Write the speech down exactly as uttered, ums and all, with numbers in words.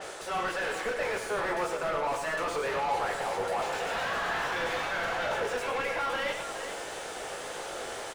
Numbers in. It's a good thing this survey wasn't done in Los Angeles, so they'd all rank number one. Is this the winning combination?